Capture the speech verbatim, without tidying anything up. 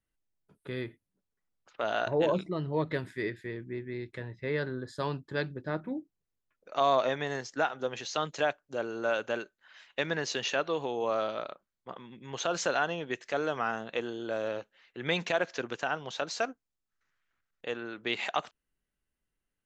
اوكي. ف هو ال... اصلا هو كان في في بي بي كانت هي الساوند تراك بتاعته. اه اميننس، لا ده مش الساوند تراك، ده ال... ده ال... اميننس ان شادو هو م- مسلسل انمي بيتكلم عن ال... المين كاركتر بتاع المسلسل، ال... بيح...